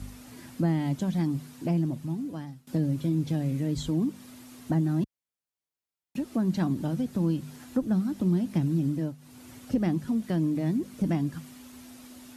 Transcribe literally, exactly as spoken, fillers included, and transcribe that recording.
và cho rằng đây là một món quà từ trên trời rơi xuống. Bà nói, rất quan trọng đối với tôi, lúc đó tôi mới cảm nhận được. Khi bạn không cần đến thì bạn không